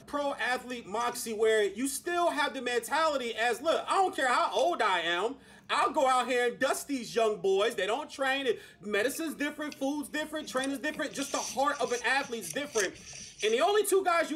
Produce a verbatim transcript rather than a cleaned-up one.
pro athlete moxie where you still have the mentality as, look, I don't care how old I am, I'll go out here and dust these young boys. They don't train. Medicine's different, food's different, training's different. Just the heart of an athlete's different. And the only two guys you